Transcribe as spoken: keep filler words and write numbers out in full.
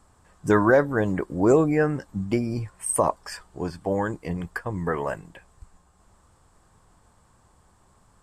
The Reverend William D. Fox was born in Cumberland.